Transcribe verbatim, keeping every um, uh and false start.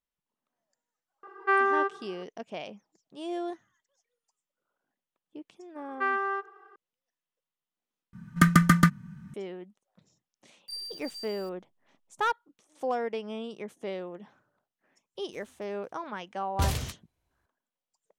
How cute. Okay. You... You can, um... Food. Eat your food. Stop flirting and eat your food. Eat your food. Oh my gosh.